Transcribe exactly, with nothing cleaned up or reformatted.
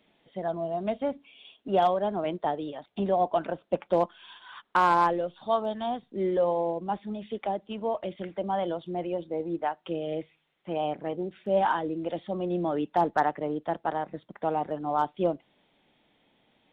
era nueve meses y ahora noventa días. Y luego con respecto a los jóvenes, lo más significativo es el tema de los medios de vida, que se reduce al ingreso mínimo vital para acreditar para respecto a la renovación.